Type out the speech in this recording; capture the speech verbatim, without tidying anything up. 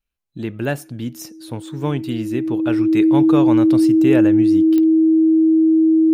Les blast beats sont souvent utilisés pour ajouter encore en intensité à la musique.